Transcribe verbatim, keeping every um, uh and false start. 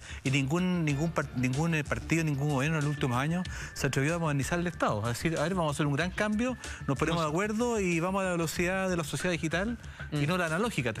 Y ningún, ningún, ningún partido, ningún gobierno en los últimos años se atrevió a modernizar el Estado. Es decir, a ver, vamos a hacer un gran cambio, nos ponemos de acuerdo y vamos a la velocidad de la sociedad digital y no la analógica.